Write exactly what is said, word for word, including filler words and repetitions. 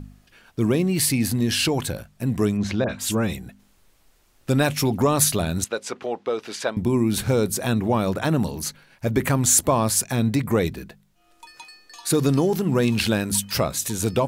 The rainy season is shorter and brings less rain. The natural grasslands that support both the Samburu's herds and wild animals have become sparse and degraded. So the Northern Rangelands Trust is adopting